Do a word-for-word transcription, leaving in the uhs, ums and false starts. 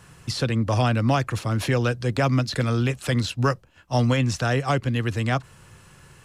sitting behind a microphone feel that the government's going to let things rip on Wednesday, open everything up.